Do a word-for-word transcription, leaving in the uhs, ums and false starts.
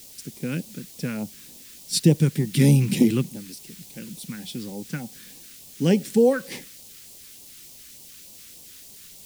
It's the cut, but uh, step up your game, Caleb. No, I'm just kidding. Caleb smashes all the time. Lake Fork.